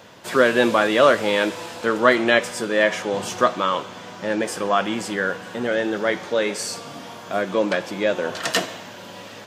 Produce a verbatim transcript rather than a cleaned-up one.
threaded in by the other hand, they're right next to the actual strut mount, and it makes it a lot easier, and they're in the right place uh, going back together.